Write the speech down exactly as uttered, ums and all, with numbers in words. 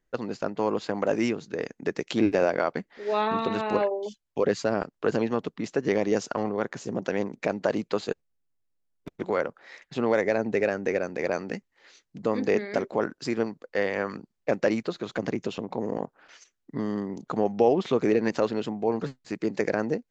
donde están todos los sembradíos de, de tequila, de agave. Entonces, por, Wow. por esa, por esa misma autopista llegarías a un lugar que se llama también Cantaritos el Güero. Es un lugar grande, grande, grande, grande, donde tal cual sirven em, cantaritos, que los cantaritos son como, mm, como bowls, lo que dirían en Estados Unidos un bowl, un recipiente grande,